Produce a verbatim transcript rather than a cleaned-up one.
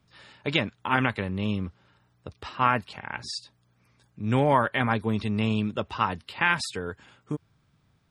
Again, I'm not going to name the podcast, nor am I going to name the podcaster who